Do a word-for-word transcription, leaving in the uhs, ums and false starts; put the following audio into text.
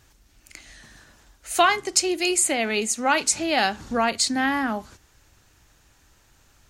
Find the T V series right here, right now.